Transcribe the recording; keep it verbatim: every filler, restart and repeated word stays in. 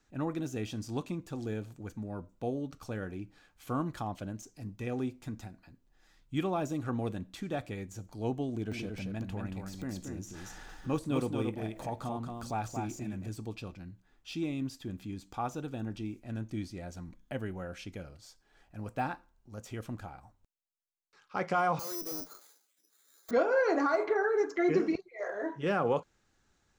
and organizations looking to live with more bold clarity, firm confidence, and daily contentment. Utilizing her more than two decades of global leadership, leadership and mentoring, and mentoring experiences, experiences, most notably, most notably at Qualcomm, Qualcomm Classy, Classy, and Invisible Children, she aims to infuse positive energy and enthusiasm everywhere she goes. And with that, let's hear from Kyle. Hi, Kyle. How are you doing? Good. Hi, Kurt. It's great Good. to be here. Yeah, welcome.